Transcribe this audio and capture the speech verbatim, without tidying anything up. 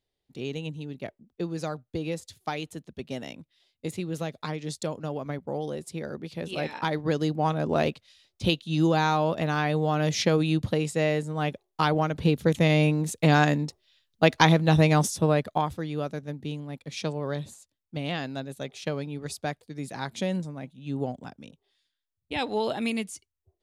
dating, and he would get, it was our biggest fights at the beginning, is he was like, I just don't know what my role is here, because yeah. like I really want to like take you out and I want to show you places and like I want to pay for things, and like I have nothing else to like offer you other than being like a chivalrous man that is like showing you respect through these actions, and like you won't let me. Yeah, well, I mean, it's